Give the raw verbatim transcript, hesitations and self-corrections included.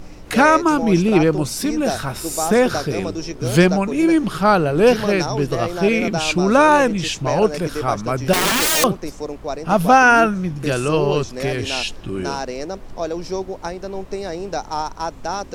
כמה מילים הם עושים לך שכל ומונעים ממך ללכת בדרכים שאולי נשמעות לך מדעות, אבל מתגלות כשטויות.